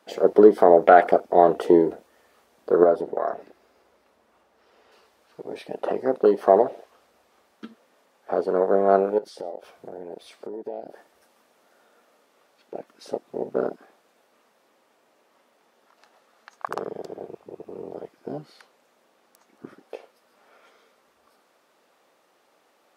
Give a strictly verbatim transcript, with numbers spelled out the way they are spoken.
So I believe I will back up onto the reservoir. So we're just going to take our bleed funnel. It has an O-ring on it itself. We're going to screw that. Let's back this up a little bit. And like this. Perfect.